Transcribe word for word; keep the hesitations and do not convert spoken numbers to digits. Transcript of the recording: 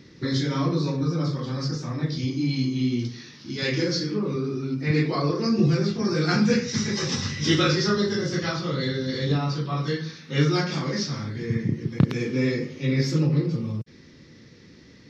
mencionado los nombres de las personas que estaban aquí y, y, y hay que decirlo, en Ecuador las mujeres por delante y precisamente en este caso eh, ella hace parte, es la cabeza de, de, de, de, en este momento, ¿no?